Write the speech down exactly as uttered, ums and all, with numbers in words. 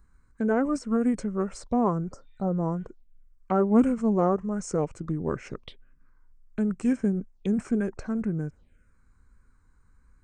And I was ready to respond, Armand. I would have allowed myself to be worshipped and given infinite tenderness.